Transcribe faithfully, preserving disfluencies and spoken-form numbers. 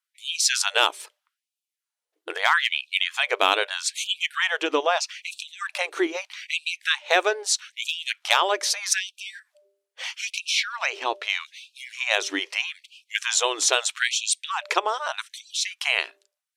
Peace is enough. The argument, when you think about it, is greater to the less. The Lord can create the heavens, the galaxies out there. He can surely help you. He has redeemed with his own son's precious blood. Come on, of course he can.